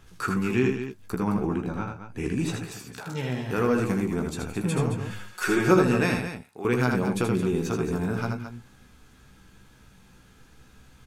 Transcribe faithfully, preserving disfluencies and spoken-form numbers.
금리를 그동안 올리다가 내리기 시작했습니다. 예. 여러 가지 경기 부양착했죠. 음. 그래서 내년에 올해 한 영 점 일에서 내년에는 한